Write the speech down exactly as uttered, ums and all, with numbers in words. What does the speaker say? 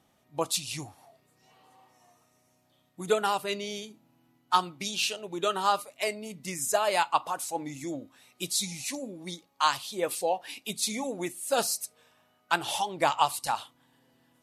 but you. We don't have any ambition. We don't have any desire apart from you. It's you we are here for. It's you we thirst and hunger after.